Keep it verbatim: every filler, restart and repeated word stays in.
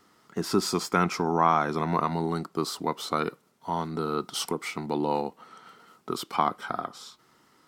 It's a substantial rise, and I'm, I'm going to link this website on the description below this podcast.